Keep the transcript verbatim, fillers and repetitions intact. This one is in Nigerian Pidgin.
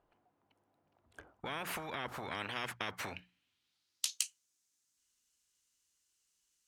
One full apple and half apple.